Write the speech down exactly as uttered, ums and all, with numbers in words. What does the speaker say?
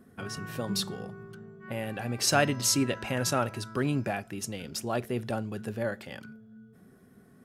I was in film school, and I'm excited to see that Panasonic is bringing back these names like they've done with the VariCam.